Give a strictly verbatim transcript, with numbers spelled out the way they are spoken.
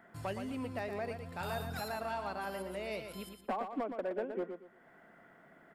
பள்ளி மிட்டாய் மாதிரி கலர் கலரா வராளுங்களே டாஸ்மாக் கடைகள்